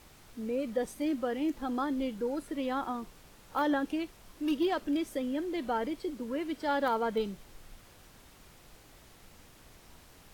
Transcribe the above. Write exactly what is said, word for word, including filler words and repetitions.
में दसें ब'रें थमां निर्दोस रेहा आं, हालां-के मिगी अपने संयम दे बारे च दुए विचार आवा दे न।